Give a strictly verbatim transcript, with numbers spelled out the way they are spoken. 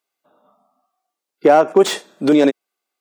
क्या कुछ दुनिया ने